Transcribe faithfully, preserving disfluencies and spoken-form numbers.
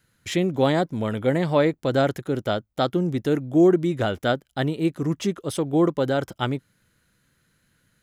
तशें गोंयांत मणगणें हो एक पदार्थ करतात तातूंत भितर गोड बी घालतात आनी एक रुचीक असो गोड पदार्थ आमी